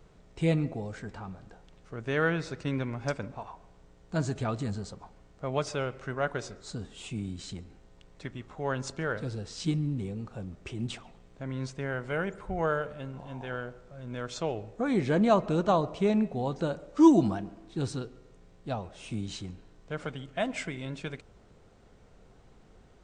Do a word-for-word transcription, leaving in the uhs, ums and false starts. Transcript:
天国是他们的。For there is a kingdom of heaven. 好，但是条件是什么？ But what's the prerequisite? 是虚心。To be poor in spirit. 就是心灵很贫穷。That means they are very poor in, in their in their soul. 所以人要得到天国的入门，就是要虚心。Therefore, the entry into the